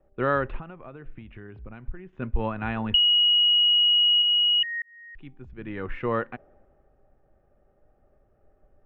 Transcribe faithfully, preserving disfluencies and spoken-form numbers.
There are a ton of other features, but I'm pretty simple and I only keep this video short.